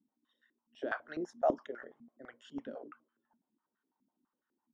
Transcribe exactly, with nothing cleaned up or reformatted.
Japanese falconry in a ketode.